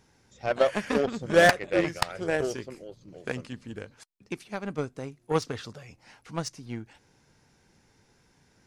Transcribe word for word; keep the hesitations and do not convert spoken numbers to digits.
Have an awesome that day, is guys. Classic. Awesome, awesome, awesome. Thank you, Peter. If you're having a birthday or a special day, from us to you,